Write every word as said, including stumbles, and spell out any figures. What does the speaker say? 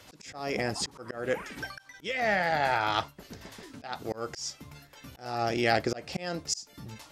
to try and super guard it. Yeah! That works. Uh, yeah, because I can't